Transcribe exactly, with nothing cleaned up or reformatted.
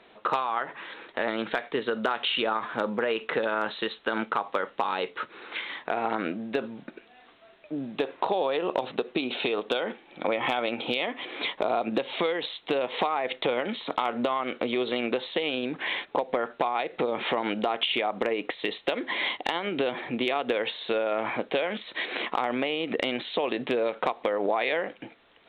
car. Uh, in fact, it's a Dacia uh, brake uh, system copper pipe. Um, the the coil of the P filter we're having here, um, the first uh, five turns are done using the same copper pipe uh, from Dacia brake system, and uh, the others uh, turns are made in solid uh, copper wire